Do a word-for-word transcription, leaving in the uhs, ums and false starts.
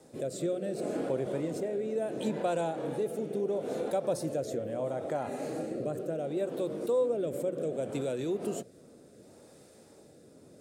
Por experiencia de vida y para de futuro capacitaciones. Ahora acá va a estar abierto toda la oferta educativa de U T U S.